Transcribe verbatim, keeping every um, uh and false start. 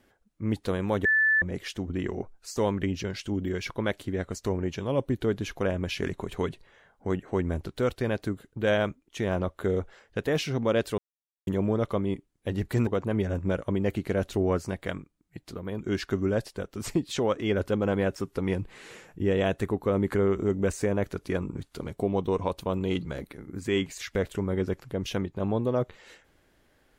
mit tudom én, magyar még stúdió, Storm Region stúdió, és akkor meghívják a Storm Region alapítóit, és akkor elmesélik, hogy hogy, hogy, hogy ment a történetük, de csinálnak, tehát elsősorban retro nyomónak, ami egyébként nem jelent, mert ami nekik retro, az nekem, mit tudom én, őskövület, tehát az így soha életemben nem játszottam ilyen, ilyen játékokkal, amikről ők beszélnek, tehát ilyen, mit tudom én, Commodore hatvannégy, meg zé iksz Spectrum, meg ezek nekem semmit nem mondanak.